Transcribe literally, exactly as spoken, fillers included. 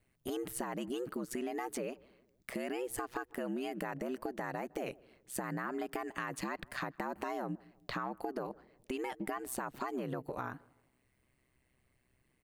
ᱤᱧ ᱥᱟᱹᱨᱤᱜᱤᱧ ᱠᱩᱥᱤ ᱞᱮᱱᱟ ᱡᱮ ᱠᱷᱟᱹᱨᱟᱹᱭ ᱥᱟᱯᱷᱟ ᱠᱟᱹᱢᱤᱭᱟᱹ ᱜᱟᱫᱮᱞ ᱠᱚ ᱫᱟᱨᱟᱭᱛᱮ ᱥᱟᱱᱟᱢ ᱞᱮᱠᱟᱱ ᱟᱡᱷᱟᱴ ᱠᱷᱟᱴᱟᱣ ᱛᱟᱭᱚᱢ ᱴᱷᱟᱶ ᱠᱚᱫᱚ ᱛᱤᱱᱟᱹᱜ ᱜᱟᱱ ᱥᱟᱯᱷᱟ ᱧᱮᱞᱚᱜᱚᱜᱼᱟ ᱾